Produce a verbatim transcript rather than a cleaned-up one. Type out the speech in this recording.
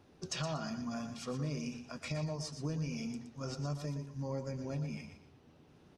A time when, for me, a camel's whinnying was nothing more than whinnying.